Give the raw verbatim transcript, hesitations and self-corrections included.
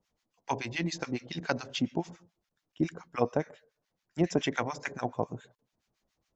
Opowiedzieli sobie kilka dowcipów, kilka plotek, nieco ciekawostek naukowych.